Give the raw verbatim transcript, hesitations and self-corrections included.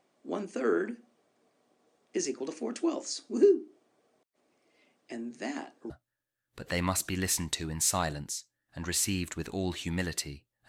one third is equal to four twelfths. Woohoo! And that... But they must be listened to in silence and received with all humility